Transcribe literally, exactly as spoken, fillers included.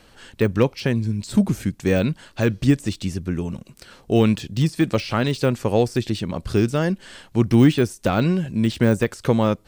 der Blockchain hinzugefügt werden, halbiert sich diese Belohnung. Und dies wird wahrscheinlich dann voraussichtlich im April sein, wodurch es dann nicht mehr sechs Komma